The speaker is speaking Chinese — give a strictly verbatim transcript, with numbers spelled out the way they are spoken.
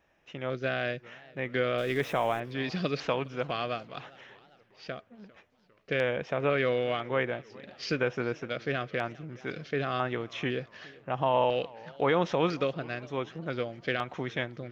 停留在那个一个小玩具叫做手指滑板吧。小对，小时候有玩过一段时间，是的，是的，是的，非常非常精致，非常有趣。然后我用手指都很难做出那种非常酷炫的动